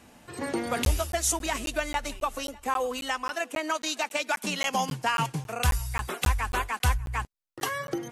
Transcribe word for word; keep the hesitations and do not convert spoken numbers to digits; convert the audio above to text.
Todo el mundo está en su viajillo en la disco fincao y la madre que no diga que yo aquí le he montado. Raca, taca, taca, taca.